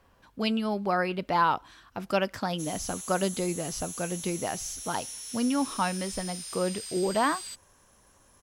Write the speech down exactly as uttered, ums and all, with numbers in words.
When you're worried about, I've got to clean this, I've got to do this, I've got to do this. Like when your home is in a good order,